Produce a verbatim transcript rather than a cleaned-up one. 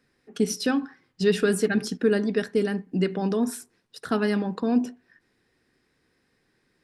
question, je vais choisir un petit peu la liberté et l'indépendance. Je travaille à mon compte.